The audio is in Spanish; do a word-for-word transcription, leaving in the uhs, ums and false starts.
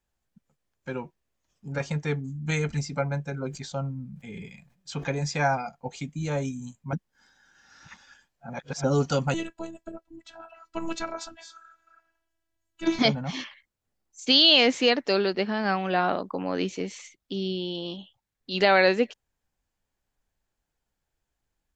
pero la gente ve principalmente lo que son eh, sus carencias objetivas y mal- a los adultos mayores pueden por muchas, por muchas razones. ¿Qué responde, no? Sí, es cierto, los dejan a un lado, como dices, y, y la verdad es de